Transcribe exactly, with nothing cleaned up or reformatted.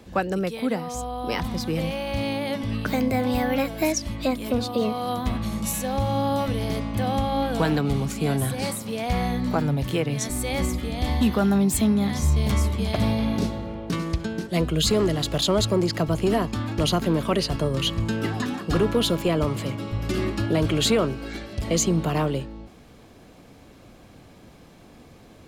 Cuando me curas, me haces bien. Cuando me abrazas, me haces bien. Cuando me emocionas. Cuando me quieres. Y cuando me enseñas. La inclusión de las personas con discapacidad nos hace mejores a todos. Grupo Social once. La inclusión es imparable.